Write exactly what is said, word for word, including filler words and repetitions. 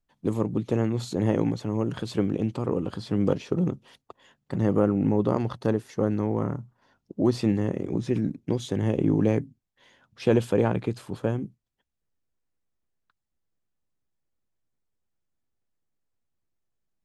ليفربول طلع نص نهائي ومثلا هو اللي خسر من الانتر ولا خسر من برشلونة، كان هيبقى الموضوع مختلف شوية. ان هو وصل نهائي، وصل نص نهائي ولعب وشال الفريق على كتفه، فاهم.